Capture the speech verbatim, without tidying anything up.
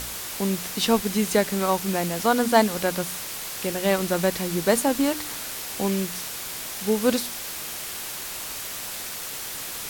Und ich hoffe, dieses Jahr können wir auch mehr in der Sonne sein oder dass generell unser Wetter hier besser wird. Und wo würdest